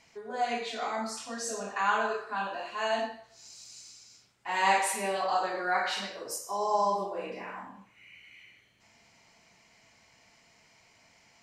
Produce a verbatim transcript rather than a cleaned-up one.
Your legs, your arms, torso, and out of the crown of the head. Exhale, other direction. It goes all the way down.